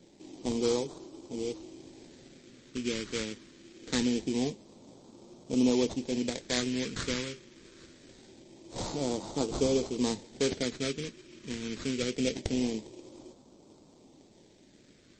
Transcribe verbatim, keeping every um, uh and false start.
homegirls, I guess. You guys uh, comment if you want. Let me know what you think about Foggy Morton Cellar. Uh, like I said, this was my first time smoking it, and as soon as I opened up the can,